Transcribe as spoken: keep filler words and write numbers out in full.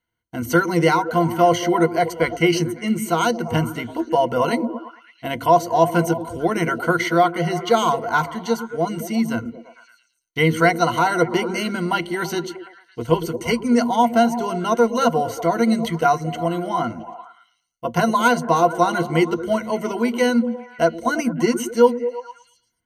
And certainly the outcome fell short of expectations inside the Penn State football building, and it cost offensive coordinator Kirk Ciarrocca his job after just one season. James Franklin hired a big name in Mike Yurcich with hopes of taking the offense to another level starting in two thousand twenty-one. But Penn Live's Bob Flounders made the point over the weekend that plenty did still